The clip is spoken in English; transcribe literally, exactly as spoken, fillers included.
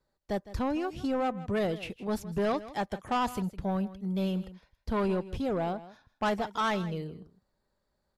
The Toyohira Bridge was built at the crossing point named Toyopira by the Ainu.